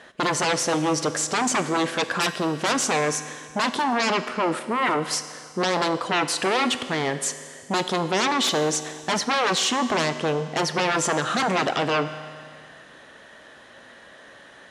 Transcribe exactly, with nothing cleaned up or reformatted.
It is also used extensively for caulking vessels, making waterproof roofs, lining cold storage plants, making varnishes, as well as shoe blacking, as well as in a hundred other